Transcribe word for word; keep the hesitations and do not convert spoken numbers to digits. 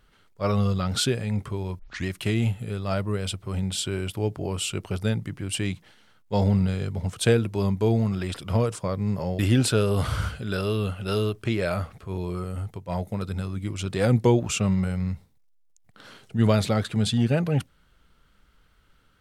var der noget lancering på J F K Library, altså på hendes storebrors præsidentbibliotek, hvor hun, hvor hun fortalte både om bogen, læste lidt højt fra den, og det hele taget lavede, lavede P R på, på baggrund af den her udgivelse. Det er en bog, som, som jo var en slags, kan man sige, erindrings